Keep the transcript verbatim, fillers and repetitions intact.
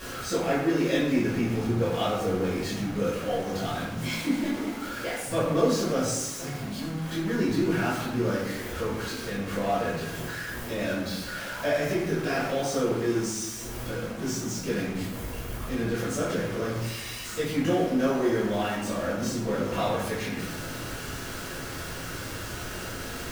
So I really envy the people who go out of their way to do good all the time. Yes. But most of us, like, you really do have to be like poked and prodded. And I think that that also is, uh, this is getting in a different subject, but like, if you don't know where your lines are, and this is where the power fiction